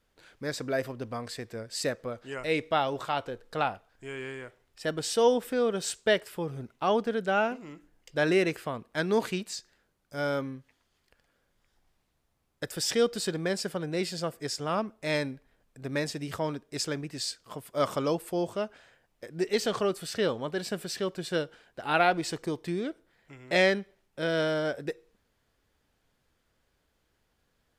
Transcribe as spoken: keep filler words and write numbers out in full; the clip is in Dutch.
Mensen blijven op de bank zitten, seppen. Hé ja. hey, pa, hoe gaat het? Klaar. Ja, ja, ja. Ze hebben zoveel respect voor hun ouderen daar. Mm-hmm. Daar leer ik van. En nog iets. Um, het verschil tussen de mensen van de Nations of Islam en de mensen die gewoon het islamitisch ge- uh, geloof volgen. Er is een groot verschil. Want er is een verschil tussen de Arabische cultuur mm-hmm. en uh, de